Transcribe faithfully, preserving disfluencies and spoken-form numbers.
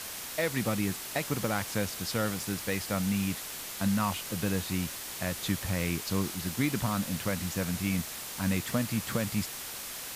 everybody has equitable access to services based on need and not ability uh, to pay. So it was agreed upon in twenty seventeen, and a twenty twenty